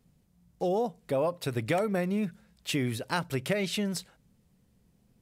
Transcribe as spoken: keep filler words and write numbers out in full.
Or go up to the Go menu, choose Applications,